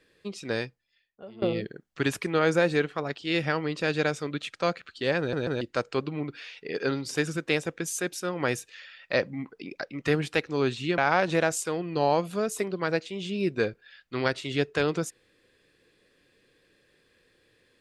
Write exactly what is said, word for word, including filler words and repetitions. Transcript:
né? E Aham. por isso que não é exagero falar que realmente é a geração do TikTok, porque é, né? né, E tá todo mundo. Eu não sei se você tem essa percepção, mas é, em em termos de tecnologia, a geração nova sendo mais atingida. Não atingia tanto assim